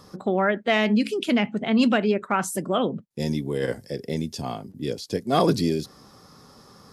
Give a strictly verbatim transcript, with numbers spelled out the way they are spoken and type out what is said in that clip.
core, then you can connect with anybody across the globe. Anywhere, at any time. Yes, technology is